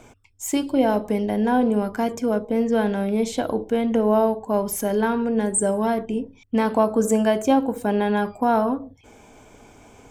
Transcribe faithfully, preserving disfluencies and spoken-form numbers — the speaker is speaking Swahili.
Siku ya wapendanao ni wakati wapenzi wanaonyesha upendo wao kwa usalamu na zawadi, na kwa kuzingatia kufanana kwao,